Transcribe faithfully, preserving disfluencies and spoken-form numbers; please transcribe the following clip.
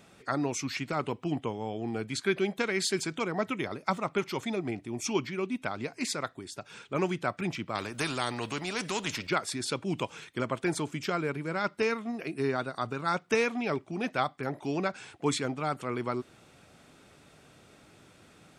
hanno suscitato appunto un discreto interesse, il settore amatoriale avrà perciò finalmente un suo Giro d'Italia e sarà questa la novità principale dell'anno duemiladodici. Già si è saputo che la partenza ufficiale arriverà a Terni, eh, avverrà a Terni, alcune tappe, Ancona, poi si andrà tra le Val